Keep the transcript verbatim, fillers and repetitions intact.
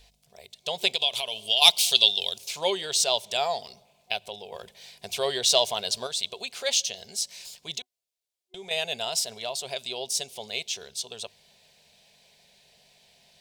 right? Don't think about how to walk for the Lord. Throw yourself down at the Lord and throw yourself on his mercy. But we Christians, we do have a new man in us, and we also have the old sinful nature. And so there's a